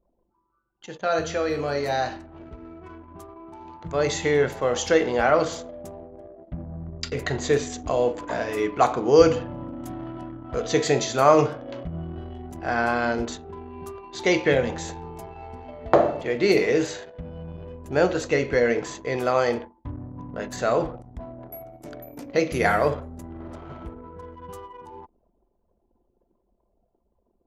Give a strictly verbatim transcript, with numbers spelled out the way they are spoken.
Just thought I'd show you my uh, device here for straightening arrows. It consists of a block of wood, about six inches long, and skate bearings. The idea is to mount the skate bearings in line like so. Take the arrow,